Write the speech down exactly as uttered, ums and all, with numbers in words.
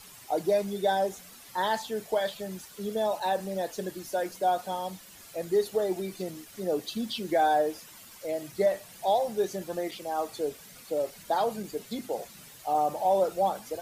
Again, you guys, ask your questions, email admin at timothy sykes dot com, and this way we can, you know, teach you guys and get all of this information out to, to thousands of people um, all at once. And